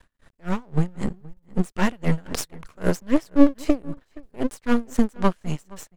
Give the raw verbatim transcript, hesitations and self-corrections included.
They're all women, in spite of their nondescript clothes, nice women too, good, strong, sensible faces.